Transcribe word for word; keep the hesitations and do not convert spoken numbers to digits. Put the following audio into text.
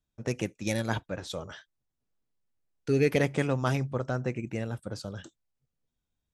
que tienen las personas. ¿Tú qué crees que es lo más importante que tienen las personas?